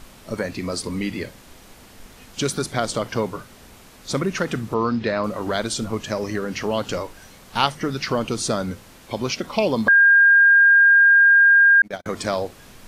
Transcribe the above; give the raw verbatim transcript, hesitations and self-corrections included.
of anti-Muslim media. Just this past October, somebody tried to burn down a Radisson hotel here in Toronto after the Toronto Sun published a column by that hotel